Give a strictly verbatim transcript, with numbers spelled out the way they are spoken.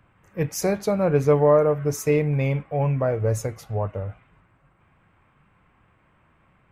It sits on a reservoir of the same name owned by Wessex Water.